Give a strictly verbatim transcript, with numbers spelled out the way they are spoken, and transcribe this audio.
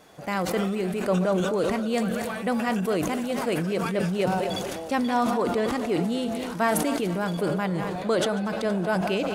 Tạo tình nguyện vì cộng đồng của thanh niên, đồng hành với thanh niên khởi nghiệp lập nghiệp, chăm lo hỗ trợ thanh thiếu nhi và xây dựng đoàn vững mạnh, mở rộng mặt trận đoàn kết